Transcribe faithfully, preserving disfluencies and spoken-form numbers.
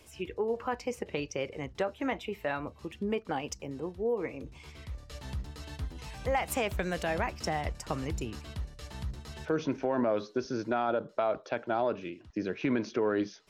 who'd all participated in a documentary film called Midnight in the War Room. Let's hear from the director, Tom Leduc. First and foremost, this is not about technology. These are human stories